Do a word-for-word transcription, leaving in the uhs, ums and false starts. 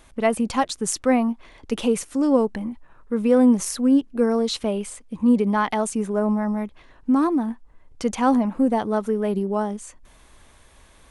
but as he touched the spring, the case flew open, revealing the sweet, girlish face. It needed not Elsie's low-murmured "Mama" to tell him who that lovely lady was.